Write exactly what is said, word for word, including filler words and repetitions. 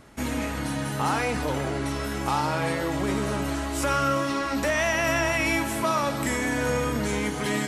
I hope I will someday forgive me, please.